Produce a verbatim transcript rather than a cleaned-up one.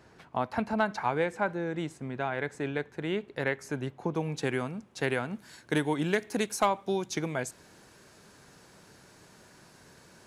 어, 탄탄한 자회사들이 있습니다. 엘엑스 일렉트릭, 엘엑스 니코동 재련, 재련 그리고 일렉트릭 사업부 지금 말씀